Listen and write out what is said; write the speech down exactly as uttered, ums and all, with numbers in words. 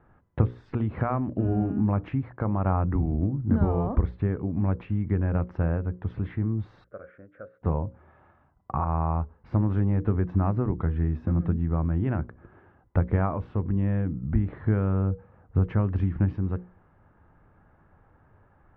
To slýchám u mladších kamarádů, nebo no. prostě u mladší generace, tak to slyším strašně často. A samozřejmě je to věc názoru, každý se mm. na to díváme jinak. Tak já osobně bych uh, začal dřív, než jsem začal.